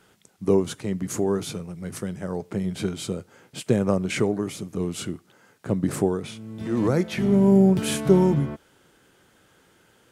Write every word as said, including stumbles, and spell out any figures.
those came before us. And like my friend Harold Payne says, uh, stand on the shoulders of those who come before us. You write your own story.